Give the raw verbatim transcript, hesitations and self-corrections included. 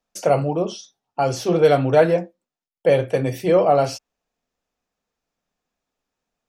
extramuros, al sur de la muralla, perteneció a las